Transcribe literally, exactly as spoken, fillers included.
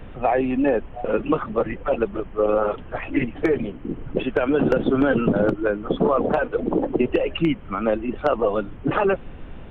عينات المخبر يقلب بتحليل ثاني باش تعمل رسومان الاسبوع القادم لتاكيد معناها الاصابه والحاله